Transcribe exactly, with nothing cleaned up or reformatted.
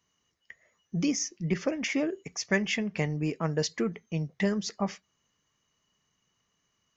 This differential expansion can be understood in terms of